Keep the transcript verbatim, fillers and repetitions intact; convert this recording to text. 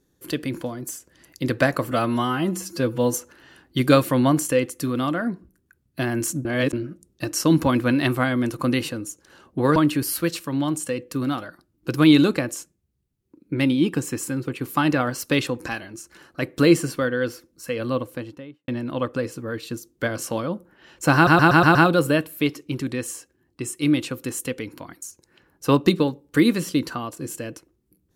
tipping points in the back of our mind. There was, you go from one state to another, and at some point when environmental conditions were going to switch from one state to another. But when you look at many ecosystems, what you find are spatial patterns, like places where there's, say, a lot of vegetation and other places where it's just bare soil. So how how, how, how does that fit into this, this image of these tipping points? So what people previously thought is that